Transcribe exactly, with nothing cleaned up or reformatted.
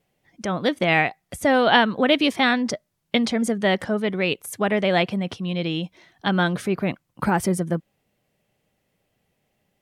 don't live there. So um, what have you found in terms of the COVID rates? What are they like in the community among frequent crossers of the